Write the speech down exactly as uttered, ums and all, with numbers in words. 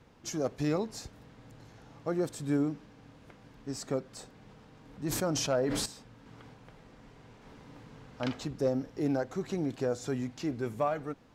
should have peeled. All you have to do is cut different shapes and keep them in a cooking liquor so you keep the vibrant